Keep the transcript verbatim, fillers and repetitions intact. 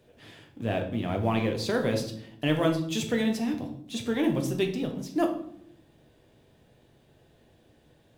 that, you know, I want to get it serviced, and everyone's, just bring it into Apple. Just bring it in. What's the big deal? It's like, no.